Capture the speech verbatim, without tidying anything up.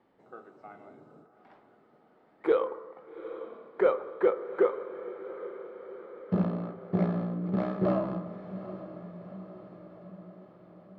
Perfect sine wave. Go. Go, go, go.